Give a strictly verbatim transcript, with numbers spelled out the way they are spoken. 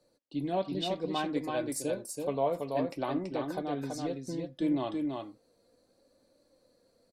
Die nördliche Gemeindegrenze verläuft entlang der kanalisierten Dünnern.